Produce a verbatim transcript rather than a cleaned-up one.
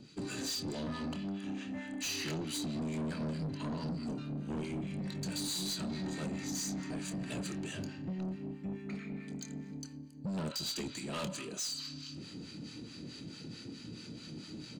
Islam shows me I'm on the way to someplace I've never been. Not to state the obvious.